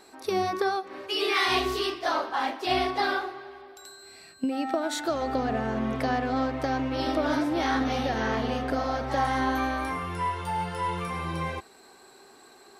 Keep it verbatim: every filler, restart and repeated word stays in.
Tinai to paketo. Mi poškokoran karota, mi pohnjame galikota.